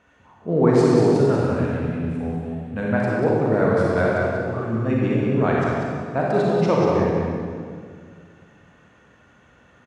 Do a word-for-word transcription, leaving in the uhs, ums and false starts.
Always support another in uniform, no matter what the row is about or who may be in the right. That does not trouble him.